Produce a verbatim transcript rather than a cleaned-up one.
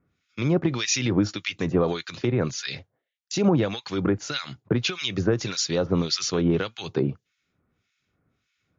Меня пригласили выступить на деловой конференции. Тему я мог выбрать сам, причем не обязательно связанную со своей работой.